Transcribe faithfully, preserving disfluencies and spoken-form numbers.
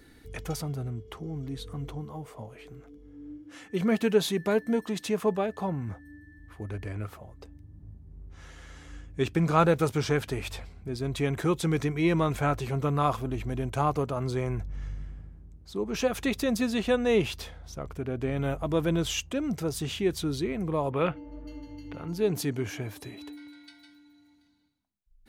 Etwas an seinem Ton ließ Anton aufhorchen. »Ich möchte, dass Sie baldmöglichst hier vorbeikommen«, fuhr der Däne fort. »Ich bin gerade etwas beschäftigt. Wir sind hier in Kürze mit dem Ehemann fertig und danach will ich mir den Tatort ansehen.« »So beschäftigt sind Sie sicher nicht«, sagte der Däne, »aber wenn es stimmt, was ich hier zu sehen glaube, dann sind Sie beschäftigt.«